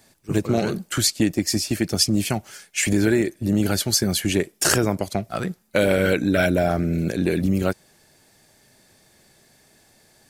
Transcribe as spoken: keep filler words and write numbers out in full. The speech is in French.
Honnêtement, ouais. tout ce qui est excessif est insignifiant. Je suis désolé, l'immigration, c'est un sujet très important. Ah oui. Euh, la, la, l'immigration...